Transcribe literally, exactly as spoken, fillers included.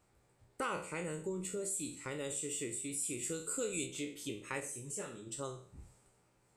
大台南公车系台南市市区汽车客运之品牌形象名称。